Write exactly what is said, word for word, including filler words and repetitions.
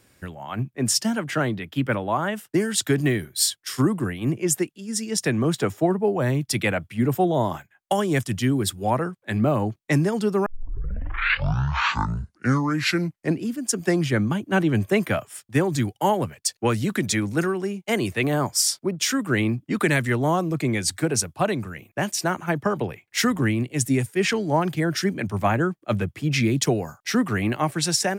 your lawn. Instead of trying to keep it alive, there's good news. TruGreen is the easiest and most affordable way to get a beautiful lawn. All you have to do is water and mow, and they'll do the rest. Aeration, and even some things you might not even think of. They'll do all of it, while you can do literally anything else. With TruGreen, you can have your lawn looking as good as a putting green. That's not hyperbole. TruGreen is the official lawn care treatment provider of the P G A Tour. TruGreen offers a sanitary